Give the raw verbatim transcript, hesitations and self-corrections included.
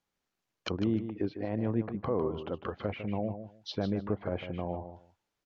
The league is annually composed of professional, semi-professional,